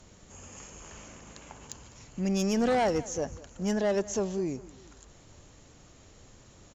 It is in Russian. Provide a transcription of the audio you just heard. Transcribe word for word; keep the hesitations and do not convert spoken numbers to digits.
Мне не нравится, не нравятся вы.